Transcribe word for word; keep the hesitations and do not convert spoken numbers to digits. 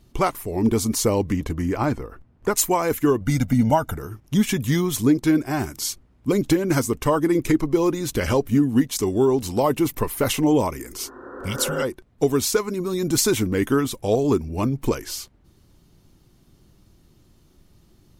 Platform doesn't sell B two B either. That's why if you're a B two B marketer, you should use LinkedIn Ads. LinkedIn has the targeting capabilities to help you reach the world's largest professional audience. That's right. Over seventy million decision makers all in one place.